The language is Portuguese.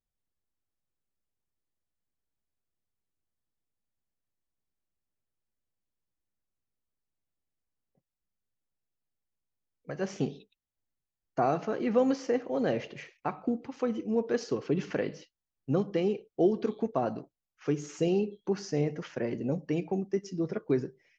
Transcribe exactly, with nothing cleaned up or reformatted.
Mas assim, tava, e vamos ser honestos, a culpa foi de uma pessoa, foi de Fred. Não tem outro culpado. Foi cem por cento Fred, não tem como ter sido outra coisa.